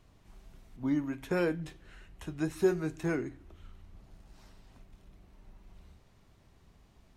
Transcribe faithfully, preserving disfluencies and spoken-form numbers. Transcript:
We returned to the cemetery.